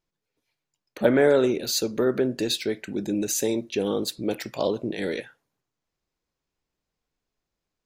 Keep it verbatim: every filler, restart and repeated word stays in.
Primarily a suburban district within the Saint John's metropolitan area.